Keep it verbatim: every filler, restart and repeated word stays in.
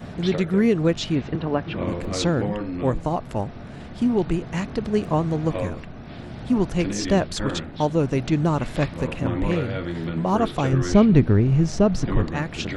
In the degree in which he is intellectually concerned or thoughtful, he will be actively on the lookout. He will take steps which, although they do not affect the campaign, modify in some degree his subsequent actions.